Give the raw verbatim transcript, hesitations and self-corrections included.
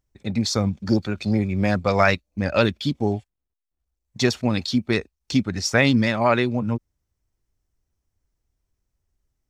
and do some good for the community, man. But like, man, other people just want to keep it, keep it the same, man. All they want no